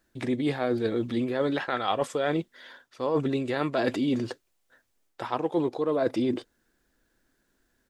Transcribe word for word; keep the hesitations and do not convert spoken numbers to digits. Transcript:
يجري بيها زي بلينجهام اللي احنا نعرفه يعني. فهو بلينجهام بقى تقيل، تحركه بالكرة بقى تقيل.